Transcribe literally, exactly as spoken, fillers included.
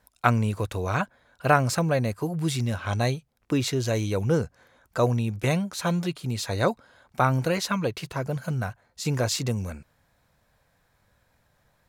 आंनि गथ'आ रां सामलायनायखौ बुजिनो हानाय बैसो जायैयावनो गावनि बेंक सानरिखिनि सायाव बांद्राय सामलायथि थागोन होन्ना जिंगा सिदोंमोन।